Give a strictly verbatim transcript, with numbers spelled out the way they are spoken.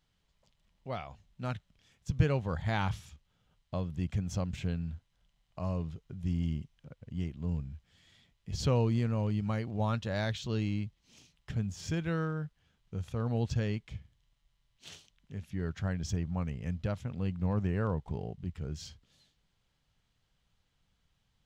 well, not it's a bit over half of the consumption of the uh, Yate Loon. So, you know, you might want to actually consider the thermal take if you're trying to save money, and definitely ignore the AeroCool, because